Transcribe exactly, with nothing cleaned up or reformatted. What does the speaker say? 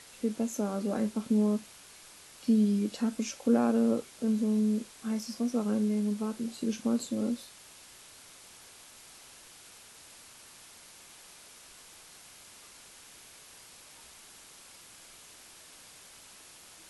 viel besser. Also einfach nur die Tafel Schokolade in so ein heißes Wasser reinlegen und warten, bis sie geschmolzen ist.